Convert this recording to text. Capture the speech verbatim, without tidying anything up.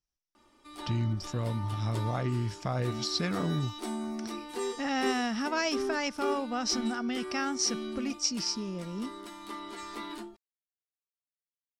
Team from Hawaii five zero. Uh, Hawaii five O was een Amerikaanse politieserie.